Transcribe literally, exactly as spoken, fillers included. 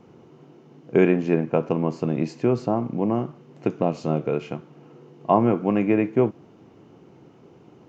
öğrencilerin katılmasını istiyorsam buna tıklarsın arkadaşlar. Ama yok, buna gerek yok.